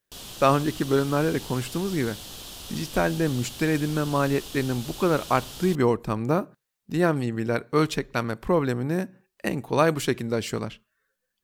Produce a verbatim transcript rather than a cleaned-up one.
Daha önceki bölümlerde de konuştuğumuz gibi dijitalde müşteri edinme maliyetlerinin bu kadar arttığı bir ortamda D M V B'ler ölçeklenme problemini en kolay bu şekilde aşıyorlar.